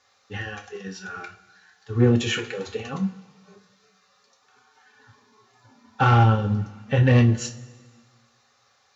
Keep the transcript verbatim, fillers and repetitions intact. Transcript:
you have is uh, the real interest rate goes down. Um, and then